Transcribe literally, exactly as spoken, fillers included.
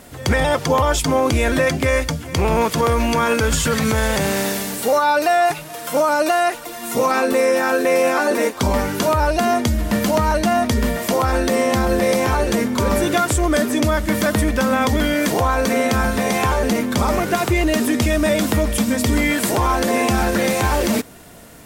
Mes proches m'ont rien légué, montre-moi le chemin. Faut aller, faut aller, faut aller, aller à l'école. Faut aller, faut aller, faut aller, aller à l'école. Petit garçon, mais dis-moi que fais-tu dans la rue? Faut aller, aller à l'école. Maman t'a bien éduqué, mais il faut que tu t'instruises. Faut aller, aller à l'école.